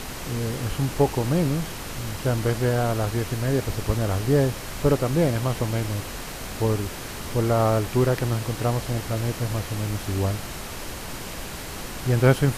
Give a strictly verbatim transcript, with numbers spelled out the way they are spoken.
eh, es un poco menos, o sea, en vez de a las diez y media pues se pone a las diez, pero también es más o menos por, por la altura que nos encontramos en el planeta, es más o menos igual. Y entonces eso